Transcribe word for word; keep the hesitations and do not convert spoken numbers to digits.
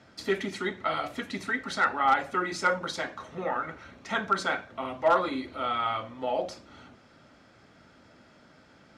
fifty-three percent rye, thirty-seven percent corn, ten percent uh, barley uh, malt,